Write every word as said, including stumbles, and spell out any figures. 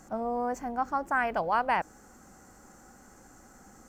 เออฉันก็เข้าใจแต่ว่าแบบ